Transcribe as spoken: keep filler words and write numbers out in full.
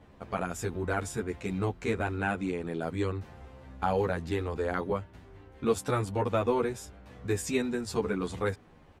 para asegurarse de que no queda nadie en el avión, ahora lleno de agua, los transbordadores descienden sobre los restos